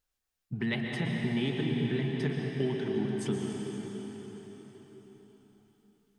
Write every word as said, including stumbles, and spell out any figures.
Blätter, Nebenblätter oder Wurzeln.